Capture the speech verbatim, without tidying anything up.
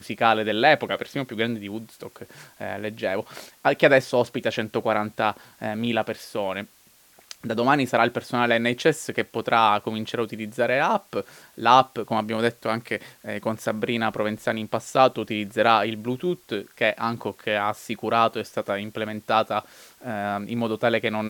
musicale dell'epoca, persino più grande di Woodstock, eh, leggevo, che adesso ospita centoquarantamila persone. Da domani sarà il personale N H S che potrà cominciare a utilizzare l'app. L'app, come abbiamo detto anche eh, con Sabrina Provenzani in passato, utilizzerà il Bluetooth che Hancock ha assicurato è stata implementata eh, in modo tale che non